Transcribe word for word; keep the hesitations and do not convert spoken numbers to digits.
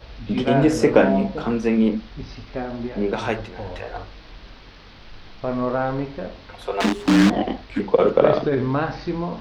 現実世界に完全に身が入ってるみたいな。そんな結構あるから。